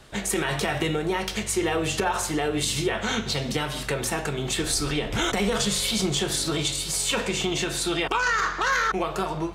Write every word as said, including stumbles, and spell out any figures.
C'est ma cave démoniaque, c'est là où je dors, c'est là où je vis. J'aime bien vivre comme ça, comme une chauve-souris. D'ailleurs, je suis une chauve-souris, je suis sûr que je suis une chauve-souris. Ou un corbeau.